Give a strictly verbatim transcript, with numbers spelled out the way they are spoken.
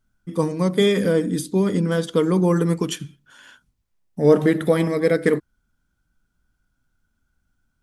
कहूंगा कि अ, इसको इन्वेस्ट कर लो गोल्ड में कुछ, और बिटकॉइन वगैरह।